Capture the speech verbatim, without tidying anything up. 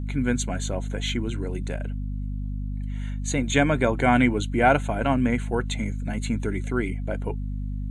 convince myself that she was really dead. Saint Gemma Galgani was beatified on May fourteenth, nineteen thirty-three, by Pope